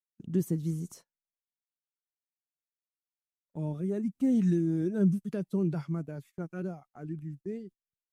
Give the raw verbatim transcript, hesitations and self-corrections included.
de cette visite? En réalité, le- l'invitation d'Ahmad al-Shatara à l'Élysée